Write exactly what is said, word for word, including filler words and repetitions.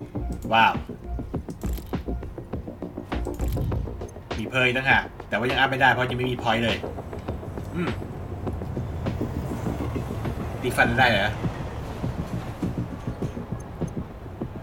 ว้าวมีเพลย์ตั้งหากแต่ว่ายังอัพไม่ได้เพราะยังไม่มีพอยต์เลยอืมตีฟันได้เหรอ